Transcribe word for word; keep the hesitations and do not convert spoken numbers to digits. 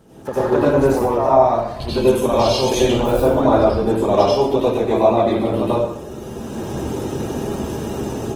Putem dezvolta județul Brașov și nu refer numai la județul Brașov, tot atât că e valabil pentru tot